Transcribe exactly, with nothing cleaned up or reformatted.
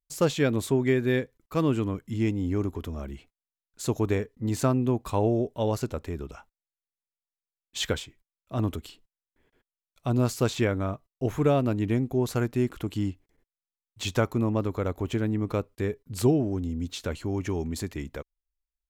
サシアの送迎で彼女の家に寄ることがあり、そこで二三度顔を合わせた程度だ。しかしあの時、アナスタシアがオフラーナに連行されていく時、自宅の窓からこちらに向かって憎悪に満ちた表情を見せていた